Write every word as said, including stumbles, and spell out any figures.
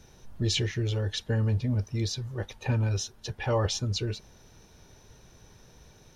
Researchers are experimenting with the use of rectennas to power sensors.